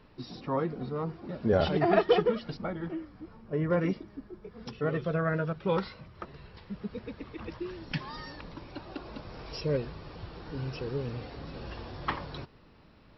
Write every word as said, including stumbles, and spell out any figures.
Destroyed as well. Yeah. yeah. She, pushed, she pushed the spider. Are you ready? You ready for the round of applause? Sorry. You need to ruin it.